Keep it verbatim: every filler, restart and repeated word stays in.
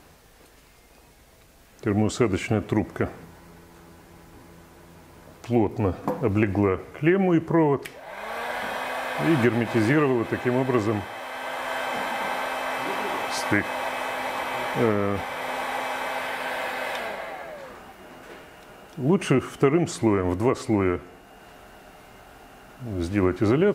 Термоусадочная трубка плотно облегла клемму и провод и герметизировала таким образом стык. Лучше вторым слоем, в два слоя сделать изоляцию.